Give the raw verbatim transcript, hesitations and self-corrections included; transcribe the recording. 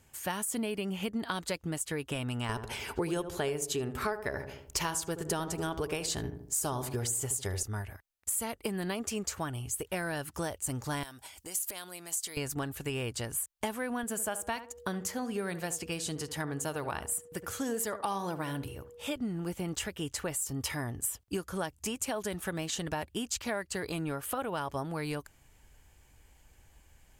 fascinating hidden object mystery gaming app where you'll play as June Parker, tasked with a daunting obligation: solve your sister's murder. Set in the nineteen twenties, the era of glitz and glam, this family mystery is one for the ages. Everyone's a suspect until your investigation determines otherwise. The clues are all around you, hidden within tricky twists and turns. You'll collect detailed information about each character in your photo album where you'll